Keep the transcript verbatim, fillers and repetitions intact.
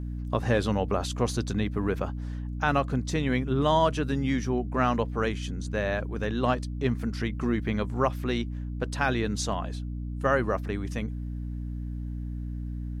of Kherson Oblast across the Dnieper River and are continuing larger than usual ground operations there with a light infantry grouping of roughly battalion size. Very roughly, we think